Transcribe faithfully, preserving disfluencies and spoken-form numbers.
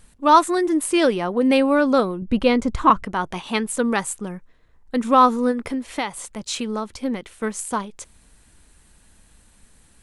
Rosalind and Celia, when they were alone, began to talk about the handsome wrestler, and Rosalind confessed that she loved him at first sight.